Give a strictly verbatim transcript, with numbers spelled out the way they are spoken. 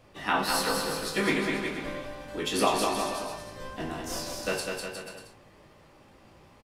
house is doing it, which is awesome. And that's, that's, that's, that's, that's.